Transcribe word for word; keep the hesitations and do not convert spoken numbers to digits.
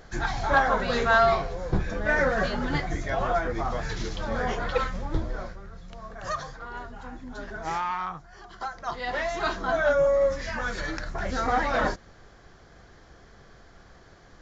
Probably about fifteen minutes. Ah! Yeah.